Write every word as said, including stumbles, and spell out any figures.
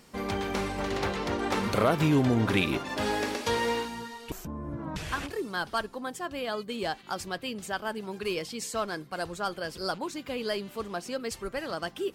Ràdio Montgrí. Amb ritme per començar bé el dia, els matins a Ràdio Montgrí, així sonen per a vosaltres la música i la informació més propera, la d'aquí,